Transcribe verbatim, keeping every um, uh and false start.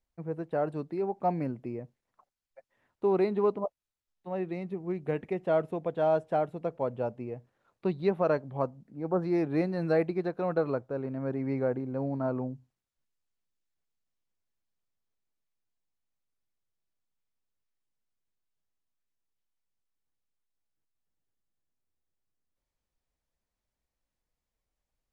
फिर से चार्ज होती है वो कम मिलती है। तो रेंज वो तुम्हारी तुम्हारी रेंज वही घट के चार सौ पचास चार सौ तक पहुंच जाती है। तो ये फर्क बहुत, ये बस ये रेंज एंजाइटी के चक्कर में डर लगता है लेने में, ईवी गाड़ी लूं ना लूं।